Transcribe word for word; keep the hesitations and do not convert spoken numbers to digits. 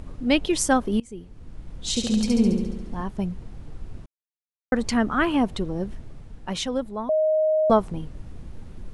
Make yourself easy, she continued, laughing. For the time I have to live, I shall live long. Love me.